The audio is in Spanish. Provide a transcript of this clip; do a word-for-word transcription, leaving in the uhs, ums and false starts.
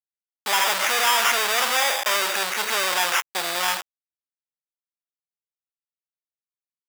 La tercera es el verbo o el principio de la austeridad.